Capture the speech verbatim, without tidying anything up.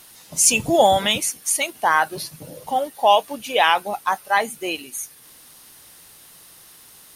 Cinco homens sentados com um copo de água atrás deles.